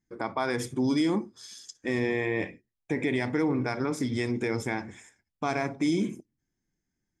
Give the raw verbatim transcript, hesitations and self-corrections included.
etapa de estudio, eh, te quería preguntar lo siguiente, o sea, para ti,